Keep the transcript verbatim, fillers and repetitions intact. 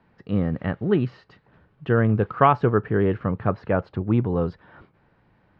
in, at least during the crossover period from Cub Scouts to Webelos,